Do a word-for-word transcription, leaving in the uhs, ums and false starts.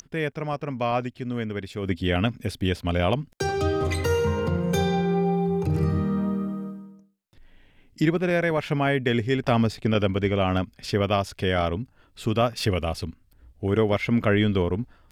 എത്രമാത്രം ബാധിക്കുന്നു എന്ന് പരിശോധിക്കുകയാണ് എസ് ബി എസ് മലയാളം. ഇരുപതിലേറെ വർഷമായി ഡൽഹിയിൽ താമസിക്കുന്ന ദമ്പതികളാണ് ശിവദാസ് കെ ആറും സുധ ശിവദാസും. ഓരോ വർഷം കഴിയുന്തോറും